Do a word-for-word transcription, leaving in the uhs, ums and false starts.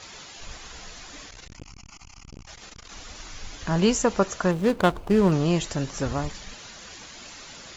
алиса подскажи как ты умеешь танцевать